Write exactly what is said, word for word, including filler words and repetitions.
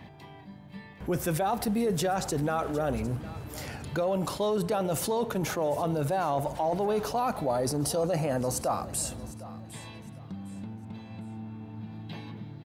With the valve to be adjusted not running, go and close down the flow control on the valve all the way clockwise until the handle stops.